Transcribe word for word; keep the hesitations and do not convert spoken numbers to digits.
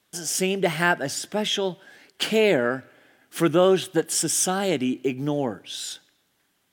seem to have a special care for those that society ignores.